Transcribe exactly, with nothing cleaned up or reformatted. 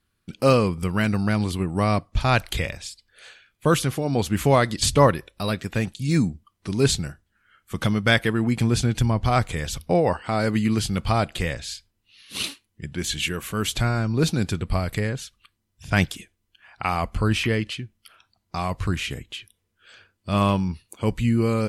Of the Random Ramblers with Rob podcast. First and foremost, before I get started, I'd like to thank you, the listener, for coming back every week and listening to my podcast, or however you listen to podcasts. If this is your first time listening to the podcast, thank you. I appreciate you. I appreciate you. Um, hope you uh